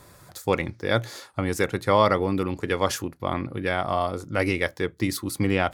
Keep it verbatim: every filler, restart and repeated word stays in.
forintért, ami azért, hogyha arra gondolunk, hogy a vasútban ugye a legégetőbb tíz-húsz milliárd